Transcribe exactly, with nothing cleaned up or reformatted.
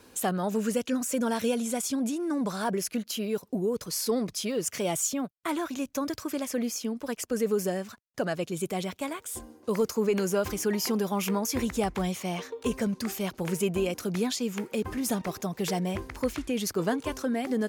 Récemment, vous vous êtes lancé dans la réalisation d'innombrables sculptures ou autres somptueuses créations. Alors il est temps de trouver la solution pour exposer vos œuvres, comme avec les étagères Kallax. Retrouvez nos offres et solutions de rangement sur ikea point f r. Et comme tout faire pour vous aider à être bien chez vous est plus important que jamais, profitez jusqu'au vingt-quatre mai de notre